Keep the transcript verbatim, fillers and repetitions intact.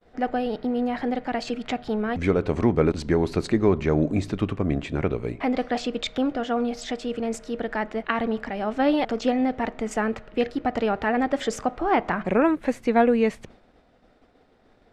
Dla imienia Henryka Rasiewicza-Kima. Wioleta Wróbel z Białostockiego Oddziału Instytutu Pamięci Narodowej. Henryk Rasiewicz-Kim to żołnierz trzeciej Wileńskiej Brygady Armii Krajowej, to dzielny partyzant, wielki patriota, ale nade wszystko poeta. Rolą festiwalu jest